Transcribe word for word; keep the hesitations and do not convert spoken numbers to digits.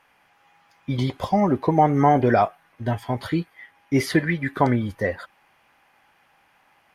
Il y prend le commandement de la d'infanterie et celui du camp militaire.